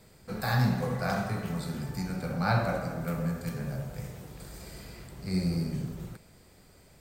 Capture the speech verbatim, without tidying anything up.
tan importante como es el destino termal, particularmente en el Arte. Eh,